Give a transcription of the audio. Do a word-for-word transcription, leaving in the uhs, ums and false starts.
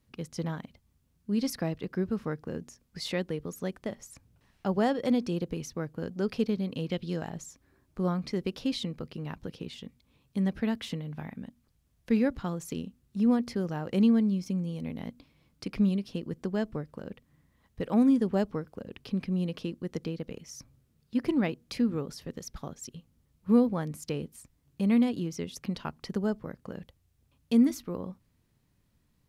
is denied. We described a group of workloads with shared labels like this. A web and a database workload located in A W S belong to the vacation booking application in the production environment. For your policy, you want to allow anyone using the internet to communicate with the web workload, but only the web workload can communicate with the database. You can write two rules for this policy. Rule one states, internet users can talk to the web workload. In this rule,